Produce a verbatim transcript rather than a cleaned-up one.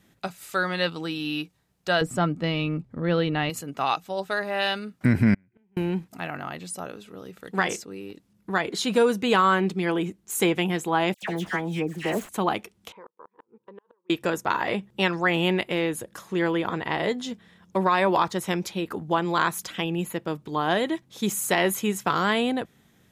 affirmatively does something really nice and thoughtful for him. Mm-hmm. Mm-hmm. I don't know. I just thought it was really freaking right. sweet. Right. She goes beyond merely saving his life and ensuring he exists to, like, care for him. Another week goes by, and Rain is clearly on edge. Araya watches him take one last tiny sip of blood. He says he's fine.